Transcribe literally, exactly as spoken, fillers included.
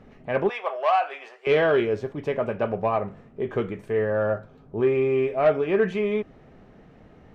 And I believe in a lot of these areas, if we take out that double bottom, it could get fairly ugly. Energy.